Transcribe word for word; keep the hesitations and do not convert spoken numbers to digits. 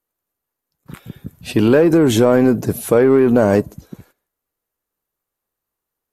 He later joined the Fairy Knight.